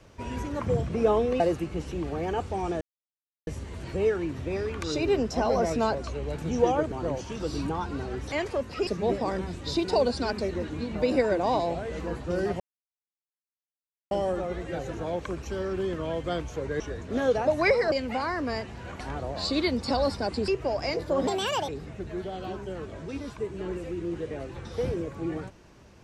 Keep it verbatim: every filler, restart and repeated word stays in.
Using the bull. The only that is because she ran up on us very, very rude. She didn't tell us not to. You are blind. She was not nice. And for people, bull barn, she told us not to be here at all. It was very hard. This is all for charity and all events, so they should. No, that's but we're here in the environment. At all. She didn't tell us not to. People and for humanity. You could do that out there, though. We just didn't know that we needed a thing if we weren't.